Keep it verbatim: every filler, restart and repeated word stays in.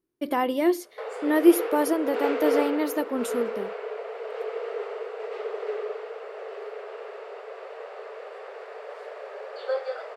Propietàries no disposen de tantes eines de consulta.